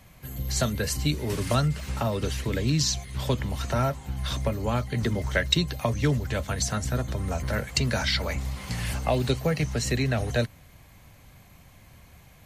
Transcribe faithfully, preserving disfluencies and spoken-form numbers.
سمدستي اوربند او د سولهییز خودمختار خپلواک دیموکراتیک او یو موټی افغانستان سره په ملاتړ ټینګار شوی او د کوټې په سرینا هوټل